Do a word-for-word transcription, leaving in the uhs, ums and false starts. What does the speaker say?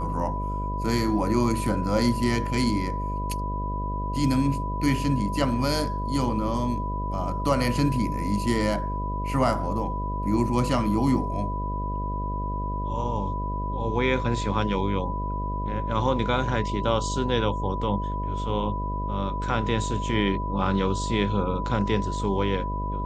有时候，所以我就选择一些可以既能对身体降温，又能呃锻炼身体的一些室外活动，比如说像游泳。哦，我我也很喜欢游泳。嗯，然后你刚才提到室内的活动，比如说呃看电视剧、玩游戏和看电子书，我也